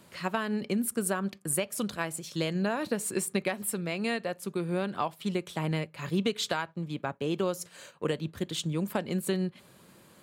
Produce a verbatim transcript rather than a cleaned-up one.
covern insgesamt sechsunddreißig Länder. Das ist eine ganze Menge. Dazu gehören auch viele kleine Karibikstaaten wie Barbados oder die britischen Jungferninseln.